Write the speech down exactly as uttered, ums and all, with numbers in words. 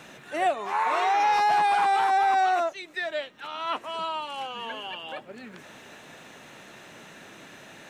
Ew! Oh! She did it! Oh!